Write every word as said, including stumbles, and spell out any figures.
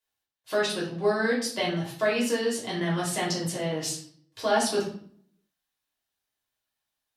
First with words, then with phrases, and then with sentences. Plus with